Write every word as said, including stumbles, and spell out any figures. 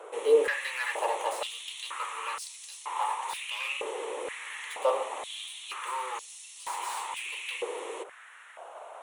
Jadi dengan cara tersebut kita per bulan sekitar empat ratus ton ton itu